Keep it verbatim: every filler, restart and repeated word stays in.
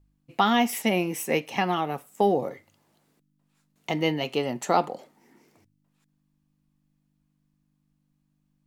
buy things they cannot afford, and then they get in trouble.